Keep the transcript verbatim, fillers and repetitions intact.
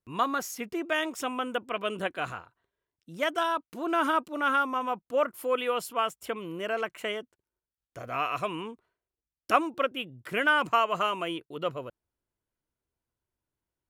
मम सिटीब्याङ्क् सम्बन्धप्रबन्धकः यदा पुनः पुनः मम पोर्ट्फ़ोलियोस्वास्थ्यं निरलक्षयत् तदा अहं तं प्रति घृणाभावः मयि उदभवत्।